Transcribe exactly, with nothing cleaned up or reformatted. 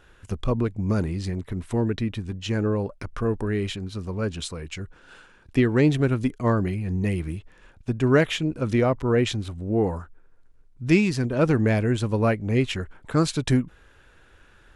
the public monies in conformity to the general appropriations of the legislature, the arrangement of the Army and Navy, the direction of the operations of war. These and other matters of a like nature constitute